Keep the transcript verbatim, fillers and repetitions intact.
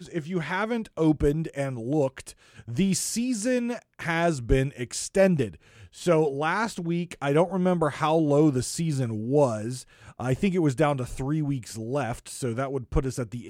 If you haven't opened and looked, the season has been extended. So last week, I don't remember how low the season was. I think it was down to three weeks left. So that would put us at the